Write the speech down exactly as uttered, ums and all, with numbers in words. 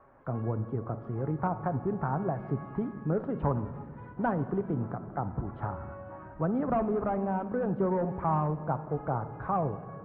กังวลเกี่ยวกับเสรีภาพขั้นพื้นฐานและสิทธิมนุษยชนในฟิลิปปินส์กับกัมพูชาวันนี้เรามีรายงานเรื่องเจอโรมพาวกับโอกาสเข้า